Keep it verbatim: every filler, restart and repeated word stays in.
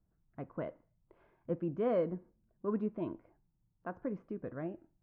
I quit. If he did, what would you think? That's pretty stupid, right?